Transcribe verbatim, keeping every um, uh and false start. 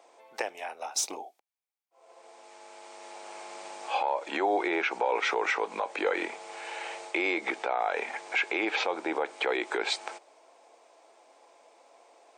Demján László. Ha jó és bal sorsod napjai, ég, táj, s évszak divattyai közt